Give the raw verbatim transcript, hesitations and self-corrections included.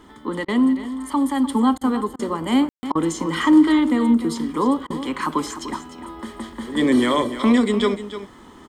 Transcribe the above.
오늘은 성산 종합사회복지관의 어르신 한글 배움 교실로 함께 가보시죠. 여기는요, 학력 인정